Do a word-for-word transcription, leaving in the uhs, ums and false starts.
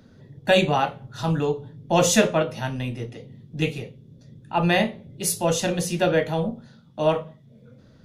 कई बार हम लोग पोस्चर पर ध्यान नहीं देते। देखिए, अब मैं इस पोस्चर में सीधा बैठा हूं और